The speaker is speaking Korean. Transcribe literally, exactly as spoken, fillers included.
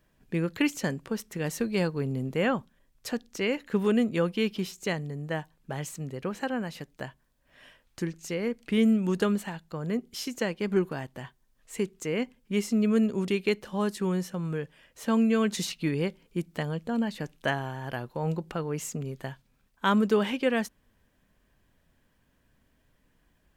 미국 크리스천 포스트가 소개하고 있는데요. 첫째, 그분은 여기에 계시지 않는다. 말씀대로 살아나셨다. 둘째, 빈 무덤 사건은 시작에 불과하다. 셋째, 예수님은 우리에게 더 좋은 선물, 성령을 주시기 위해 이 땅을 떠나셨다라고 언급하고 있습니다. 아무도 해결할 수